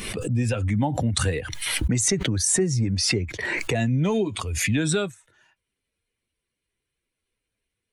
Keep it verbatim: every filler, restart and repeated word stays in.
des arguments contraires. Mais c'est au seizième siècle qu'un autre philosophe,